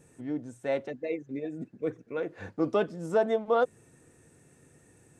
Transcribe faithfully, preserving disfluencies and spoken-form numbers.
viu? De sete a dez meses depois. Não tô te desanimando.